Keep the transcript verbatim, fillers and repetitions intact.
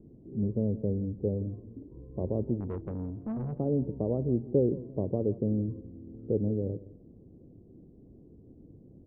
没声的声音跟宝宝自己的声音，然后他发现宝宝其实对宝宝的声音的那个